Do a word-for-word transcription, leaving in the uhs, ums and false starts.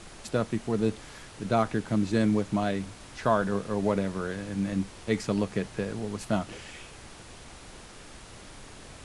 stuff before the, the doctor comes in with my chart or, or whatever and, and takes a look at the, what was found.